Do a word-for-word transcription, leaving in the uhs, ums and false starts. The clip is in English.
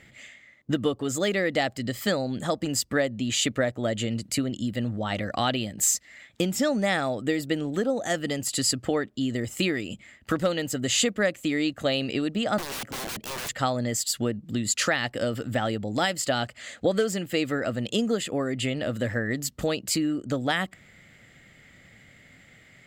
The book was later adapted to film, helping spread the shipwreck legend to an even wider audience. Until now, there's been little evidence to support either theory. Proponents of the shipwreck theory claim it would be unlikely that English colonists would lose track of valuable livestock, while those in favor of an English origin of the herds point to the lack